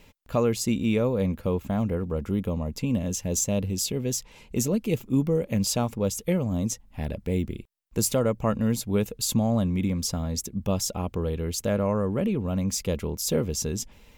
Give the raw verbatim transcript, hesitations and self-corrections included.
Color C E O and co-founder Rodrigo Martinez has said his service is like if Uber and Southwest Airlines had a baby. The startup partners with small and medium-sized bus operators that are already running scheduled services,